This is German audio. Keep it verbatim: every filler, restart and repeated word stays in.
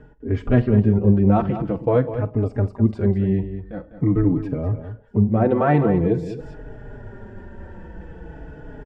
spreche und, den, und die Nachrichten verfolgt, hat man das ganz gut irgendwie ja. im Blut. Ja. Und meine Meinung ist,